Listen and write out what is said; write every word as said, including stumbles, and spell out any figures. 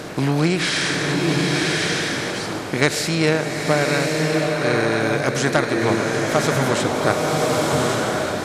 Luís Garcia para uh, apresentar o diploma. Faça favor, senhor deputado.